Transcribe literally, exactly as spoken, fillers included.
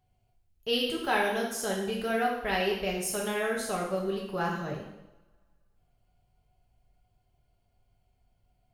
এইটো কাৰণত চণ্ডীগড়ক প্ৰায়ে পেঞ্চনাৰৰ স্বৰ্গ বুলি কোৱা হয়।